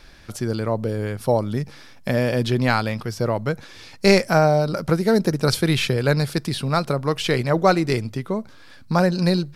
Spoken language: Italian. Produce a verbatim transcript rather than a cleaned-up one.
delle robe folli, è, è geniale in queste robe, e uh, praticamente ritrasferisce l'N F T su un'altra blockchain, è uguale identico, ma nel, nel